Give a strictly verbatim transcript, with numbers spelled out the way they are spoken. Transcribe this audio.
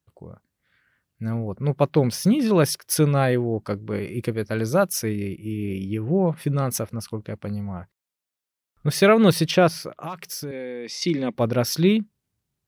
такое. Ну вот. Ну, потом снизилась цена его, как бы, и капитализации, и его финансов, насколько я понимаю. Но все равно сейчас акции сильно подросли.